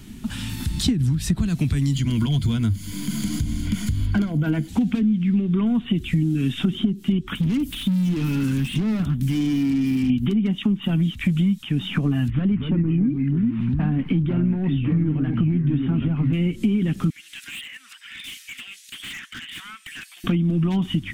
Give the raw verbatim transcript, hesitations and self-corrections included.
Qui êtes-vous? C'est quoi la Compagnie du Mont Blanc, Antoine? Alors, bah, la Compagnie du Mont Blanc, c'est une société privée qui euh, gère des délégations de services publics sur la vallée de Chamonix, euh, également sur la commune de Saint-Gervais et la commune de Gèvres. Et donc, pour faire très simple, la Compagnie Mont Blanc, c'est une